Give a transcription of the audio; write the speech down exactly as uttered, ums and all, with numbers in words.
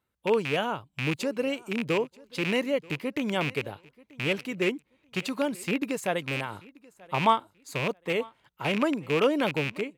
ᱳᱦ ᱤᱭᱟ, ᱢᱩᱪᱟᱹᱫ ᱨᱮ ᱤᱧ ᱫᱚ ᱪᱮᱱᱱᱟᱭ ᱨᱮᱭᱟᱜ ᱴᱤᱠᱤᱴ ᱤᱧ ᱧᱟᱢ ᱠᱮᱫᱟ ᱾ ᱧᱮᱞ ᱠᱤᱫᱟᱹᱧ ᱠᱤᱪᱷᱩᱜᱟᱱ ᱥᱤᱴ ᱜᱮ ᱥᱟᱨᱮᱡ ᱢᱮᱱᱟᱜᱼᱟ ᱾ ᱟᱢᱟᱜ ᱥᱚᱦᱚᱫ ᱛᱮ ᱟᱭᱢᱟᱧ ᱜᱚᱲᱚᱭ ᱮᱱᱟ ᱜᱚᱢᱠᱮ ᱾